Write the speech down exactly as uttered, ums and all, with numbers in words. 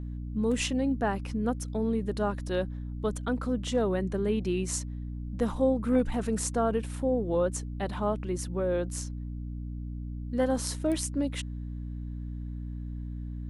motioning back not only the doctor, but Uncle Joe and the ladies, the whole group having started forward at Hartley's words. "Let us first make sure